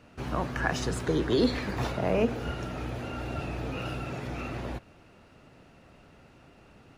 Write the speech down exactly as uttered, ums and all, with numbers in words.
Oh, precious baby. Okay.